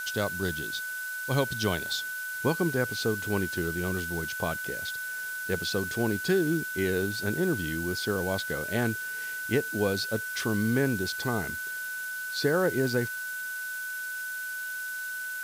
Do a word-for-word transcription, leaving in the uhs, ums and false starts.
out bridges. We'll hope you join us. Welcome to episode twenty-two of the Owner's Voyage podcast. Episode twenty-two is an interview with Sarah Waskow, and it was a tremendous time. Sarah is a